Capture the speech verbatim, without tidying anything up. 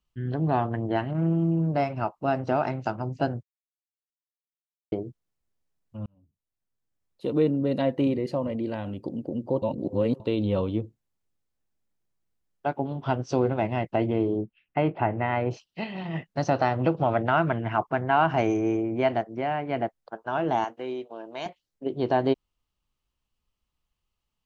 Ừm, đúng rồi, mình vẫn đang học bên chỗ an toàn thông tin. Chị. Ừ. Chứ bên bên i tê đấy sau này đi làm thì cũng cũng code với T nhiều chứ. Nó cũng hên xui đó bạn ơi, tại vì thấy thời nay nói sao ta, lúc mà mình nói mình học bên đó thì gia đình với gia đình mình nói là đi mười mét, đi gì ta, đi